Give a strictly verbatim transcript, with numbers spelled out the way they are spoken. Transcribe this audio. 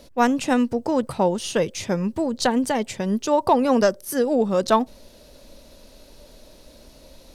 完全不顾口水全部沾在全桌共用的置物盒中。